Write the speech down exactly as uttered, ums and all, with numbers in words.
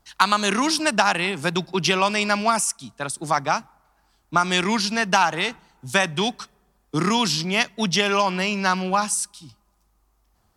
A mamy różne dary według udzielonej nam łaski. Teraz uwaga. Mamy różne dary według różnie udzielonej nam łaski.